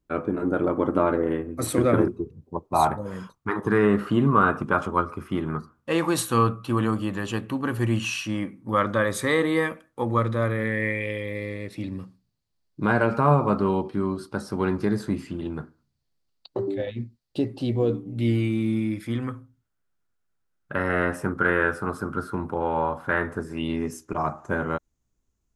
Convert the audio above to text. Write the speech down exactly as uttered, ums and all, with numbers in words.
la pena andarla a guardare, Assolutamente, effettivamente può fare. assolutamente. Mentre film, eh, ti piace qualche film? E io questo ti volevo chiedere, cioè tu preferisci guardare serie o guardare film? Ma in realtà vado più spesso e volentieri sui film. Ok. Che tipo di film? È sempre- sono sempre su un po' fantasy, splatter.